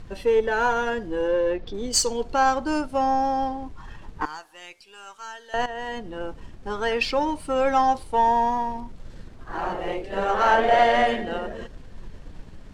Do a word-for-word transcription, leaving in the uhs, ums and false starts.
fait l'âne qui sont par devant, avec leur haleine réchauffe l'enfant, avec leur haleine